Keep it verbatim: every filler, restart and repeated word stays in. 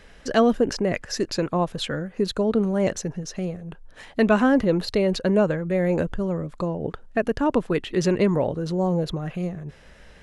His elephant's neck sits an officer, his golden lance in his hand, and behind him stands another bearing a pillar of gold, at the top of which is an emerald as long as my hand.